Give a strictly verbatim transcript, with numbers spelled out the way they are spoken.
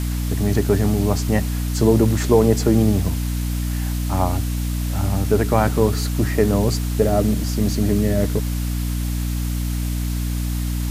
tak mi řekl, že mu vlastně celou dobu šlo o něco jiného. A, a to je taková jako zkušenost, která si myslím, že mě jako